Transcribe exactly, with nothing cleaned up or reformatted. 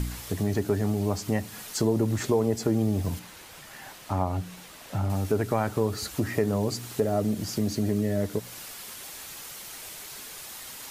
tak mi řekl, že mu vlastně celou dobu šlo o něco jiného. A, a to je taková jako zkušenost, která si myslím, že mě jako